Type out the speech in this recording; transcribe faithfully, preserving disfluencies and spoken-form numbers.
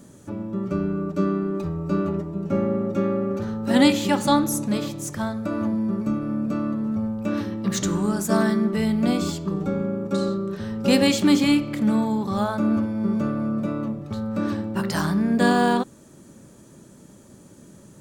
Wenn ich auch sonst nichts kann, im Stursein bin ich gut, gebe ich mich ignorant, packt andere